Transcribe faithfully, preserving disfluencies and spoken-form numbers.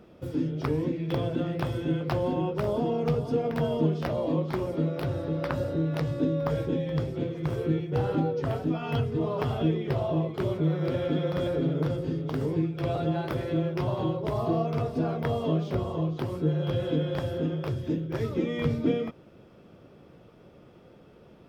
چون دادن بابا رو تماشا کنه بدیم بذارینم کفن رو حیا کنه چون دادن بابا رو تماشا کنه بگیم